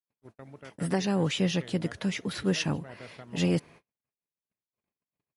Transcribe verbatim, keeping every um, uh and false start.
Zdarzało się, że kiedy ktoś usłyszał, że jest